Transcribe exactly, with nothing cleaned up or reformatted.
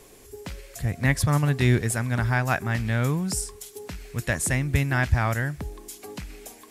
Okay, next what I'm going to do is I'm going to highlight my nose with that same Ben Nye powder.